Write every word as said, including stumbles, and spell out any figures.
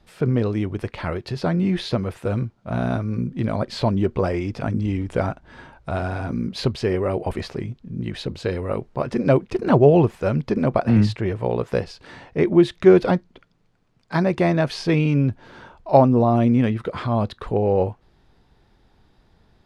familiar with the characters. I knew some of them, um, you know, like Sonya Blade. I knew that. Um, Sub-Zero, obviously knew Sub-Zero, but I didn't know didn't know all of them. Didn't know about the mm. history of all of this. It was good. I and again, I've seen online. You know, you've got hardcore